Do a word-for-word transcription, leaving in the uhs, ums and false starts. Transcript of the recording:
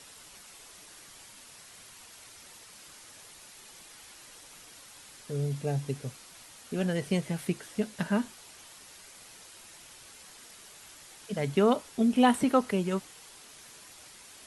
Es un clásico. Y bueno, de ciencia ficción. Ajá. Mira, yo, un clásico que yo